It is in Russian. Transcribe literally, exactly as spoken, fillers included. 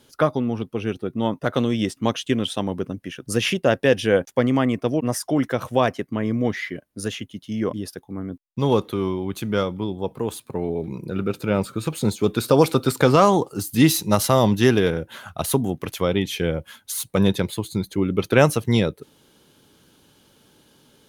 как он может пожертвовать, но так оно и есть. Макс Штирнер сам об этом пишет. Защита, опять же, в понимании того, насколько хватит моей мощи защитить ее. Есть такой момент. Ну вот у тебя был вопрос про либертарианскую собственность. Вот из того, что ты сказал, здесь на самом деле особого противоречия с понятием собственности у либертарианцев нет.